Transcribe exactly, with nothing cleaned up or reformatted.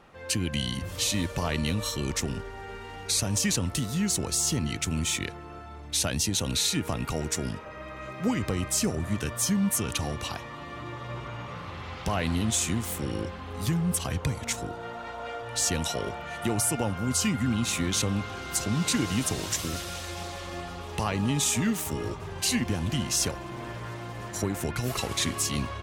这里是百年河中，陕西省第一所县立中学，陕西省示范高中，渭北教育的金字招牌。百年学府，英才辈出，先后有四万五千余名学生从这里走出。百年学府，质量立效，恢复高考至今